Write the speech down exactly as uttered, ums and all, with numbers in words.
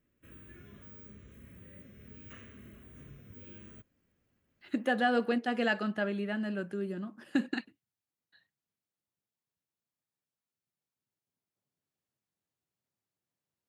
Te has dado cuenta que la contabilidad no es lo tuyo, ¿no?